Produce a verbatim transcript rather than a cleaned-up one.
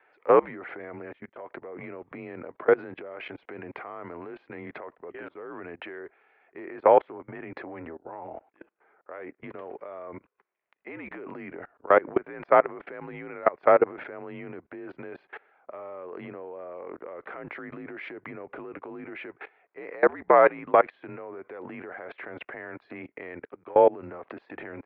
of your family, as you talked about, you know, being present, Josh, and spending time and listening. You talked about yeah. deserving it, Jared. Is also admitting to when you're wrong, right? You know, um, any good leader, right, within inside of a family unit, outside of a family unit, business, uh, you know, uh, uh, country leadership, you know, political leadership. Everybody likes to know that that leader has transparency and gall enough to sit here and